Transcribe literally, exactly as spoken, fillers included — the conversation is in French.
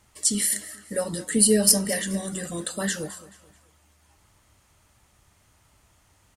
Actif lors de plusieurs engagements durant trois jours.